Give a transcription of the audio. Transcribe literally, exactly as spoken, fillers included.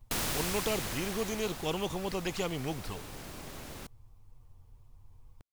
অন্যটার দীর্ঘদিনের কর্মক্ষমতা দেখে আমি মুগ্ধ।